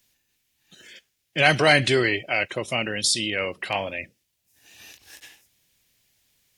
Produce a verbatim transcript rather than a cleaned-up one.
And I'm Brian Dewey, uh, co-founder and C E O of Colony.